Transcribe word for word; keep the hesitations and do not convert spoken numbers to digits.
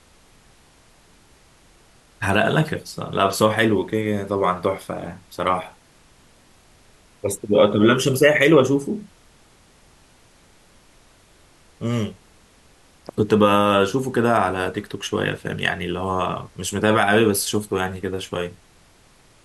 حرق لك يا خسارة. لا بس هو حلو كده طبعا، تحفة يعني بصراحة. بس طب طب لام شمسية حلو اشوفه. امم. كنت بشوفه كده على تيك توك شوية، فاهم يعني اللي هو مش متابع قوي، بس شفته يعني كده شوية.